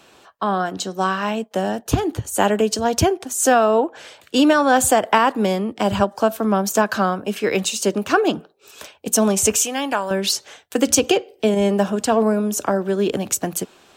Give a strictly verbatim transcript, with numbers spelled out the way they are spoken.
on July the tenth, Saturday, July tenth. So email us at admin at help club for moms dot com if you're interested in coming. It's only sixty-nine dollars for the ticket, and the hotel rooms are really inexpensive.